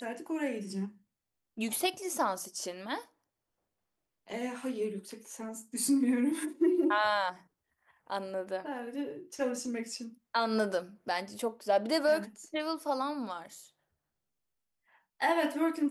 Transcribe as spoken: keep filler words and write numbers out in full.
Artık oraya gideceğim. Yüksek lisans için mi? E, hayır, yüksek lisans düşünmüyorum. Ha, anladım. Sadece çalışmak için. Anladım. Bence çok güzel. Bir de work and Evet. travel falan var. Evet, work and